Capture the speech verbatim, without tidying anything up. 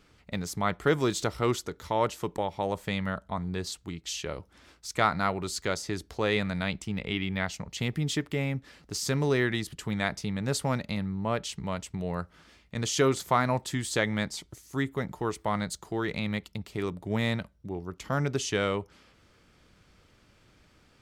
And it's my privilege to host the College Football Hall of Famer on this week's show. Scott and I will discuss his play in the nineteen eighty National Championship game, the similarities between that team and this one, and much, much more. In the show's final two segments, frequent correspondents Corey Amick and Caleb Gwynn will return to the show.